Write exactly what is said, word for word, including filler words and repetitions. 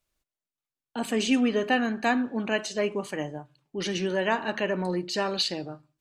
Afegiu-hi de tant en tant un raig d'aigua freda, us ajudarà a caramel·litzar la ceba.